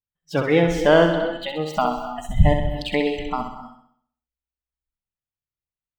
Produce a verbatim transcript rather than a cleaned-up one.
Zoria served on the general staff as the head of the training department.